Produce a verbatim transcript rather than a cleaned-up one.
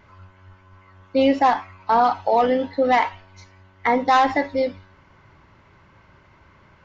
These are all incorrect and are simply